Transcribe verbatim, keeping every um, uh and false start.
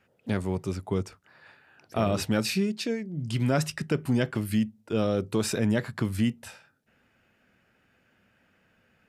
Еволата за което. А, смяташ ли, че гимнастиката е по някакъв вид, т.е. е някакъв вид